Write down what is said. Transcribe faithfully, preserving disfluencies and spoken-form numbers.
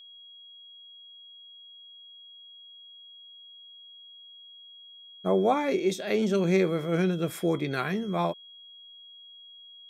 Now why is Angel here with one hundred forty-nine while